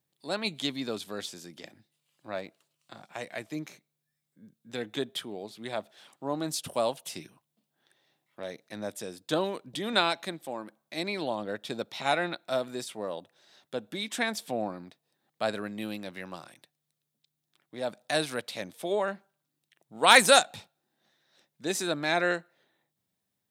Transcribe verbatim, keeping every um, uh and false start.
let me give you those verses again, right? Uh, I, I think they're good tools. We have Romans twelve two, right? And that says, Don't do not conform any longer to the pattern of this world, but be transformed by the renewing of your mind. We have Ezra ten four, rise up. This is a matter